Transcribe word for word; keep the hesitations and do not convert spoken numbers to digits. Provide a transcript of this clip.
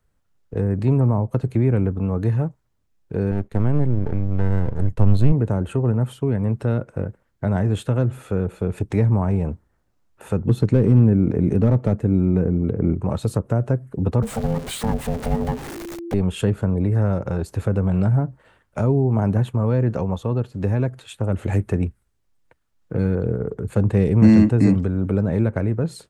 آه، دي من المعوقات الكبيرة اللي بنواجهها. آه، كمان ال- ال- التنظيم بتاع الشغل نفسه، يعني انت آه، انا عايز اشتغل في في, في اتجاه معين، فتبص تلاقي ان ال- الاداره بتاعت ال- ال- المؤسسه بتاعتك بترفض انك تشتغل في الاتجاه ده. هي مش شايفه ان ليها آه، استفاده منها، او ما عندهاش موارد او مصادر تديها لك تشتغل في الحته دي. آه، فانت يا اما امم تلتزم بال- باللي انا قايل لك عليه بس،